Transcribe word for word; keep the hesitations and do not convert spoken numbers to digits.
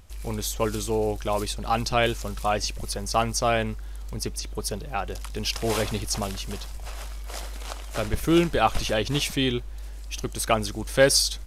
Und es sollte so, glaube ich, so ein Anteil von dreißig Prozent Sand sein und siebzig Prozent Erde. Den Stroh rechne ich jetzt mal nicht mit. Beim Befüllen beachte ich eigentlich nicht viel. Ich drücke das Ganze gut fest